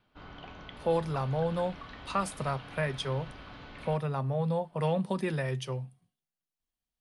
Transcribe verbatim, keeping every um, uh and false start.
Por la mono pastra preĝo, por la mono rompo de leĝo.